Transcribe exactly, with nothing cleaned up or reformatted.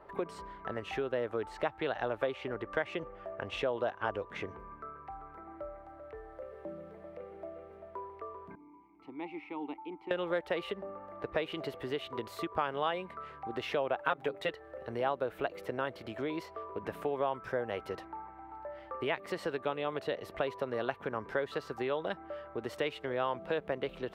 backwards and ensure they avoid scapular elevation or depression and shoulder adduction. To measure shoulder internal rotation, the patient is positioned in supine lying with the shoulder abducted and the elbow flexed to ninety degrees with the forearm pronated. The axis of the goniometer is placed on the olecranon process of the ulna with the stationary arm perpendicular to